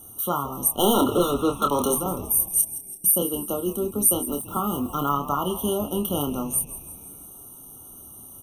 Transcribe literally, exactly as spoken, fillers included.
flowers, and irresistible desserts. Saving thirty-three percent with Prime on all body care and candles.